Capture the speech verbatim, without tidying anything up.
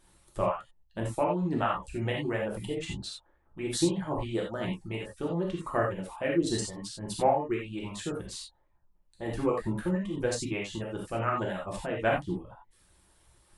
thought, and following them out through many ramifications, we have seen how he at length made a filament of carbon of high resistance and small radiating surface, and through a concurrent investigation of the phenomena of high vacua,